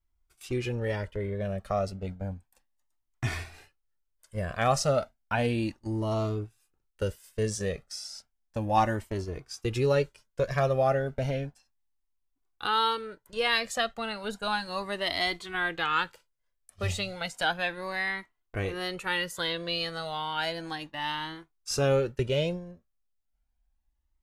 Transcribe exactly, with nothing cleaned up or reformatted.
fusion reactor, you're gonna cause a big boom. Yeah, I also I love the physics, the water physics. Did you like the, how the water behaved? Um, yeah, except when it was going over the edge in our dock, pushing my stuff everywhere, right, and then trying to slam me in the wall. I didn't like that. So the game